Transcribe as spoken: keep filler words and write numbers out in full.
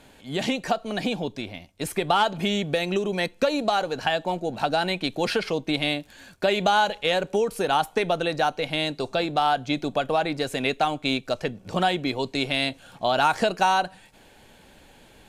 यहीं खत्म नहीं होती हैं। इसके बाद भी बेंगलुरु में कई बार विधायकों को भगाने की कोशिश होती है। कई बार एयरपोर्ट से रास्ते बदले जाते हैं, तो कई बार जीतू पटवारी जैसे नेताओं की कथित धुनाई भी होती है। और आखिरकार